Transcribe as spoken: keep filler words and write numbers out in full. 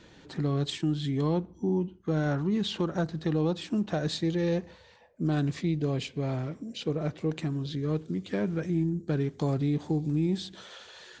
تلاوتشون زیاد بود و روی سرعت تلاوتشون تأثیر منفی داشت و سرعت رو کم و زیاد میکرد و این برای قاری خوب نیست.